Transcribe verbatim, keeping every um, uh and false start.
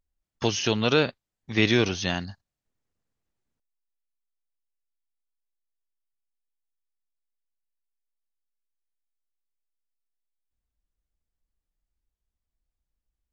pozisyonları veriyoruz yani.